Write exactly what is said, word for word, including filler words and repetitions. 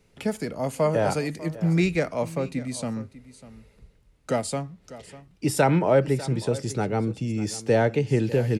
Kæft et offer, ja. altså et, et mega offer, de ligesom gør sig. I samme øjeblik, som vi så også lige snakker om, de stærke helte og